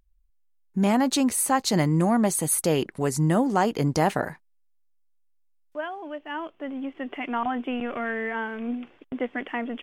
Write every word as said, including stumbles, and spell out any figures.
Managing such an enormous estate was no light endeavor. Well, without the use of technology or um, different types of